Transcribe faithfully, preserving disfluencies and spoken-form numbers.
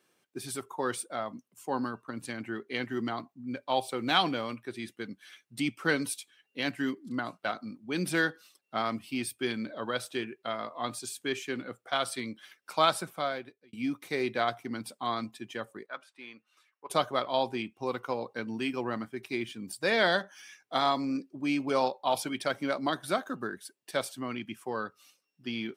This is, of course, um, former Prince Andrew, Andrew Mount, also now known because he's been de-princed, Andrew Mountbatten Windsor. Um, he's been arrested uh, on suspicion of passing classified U K documents on to Jeffrey Epstein. We'll talk about all the political and legal ramifications there. Um, we will also be talking about Mark Zuckerberg's testimony before the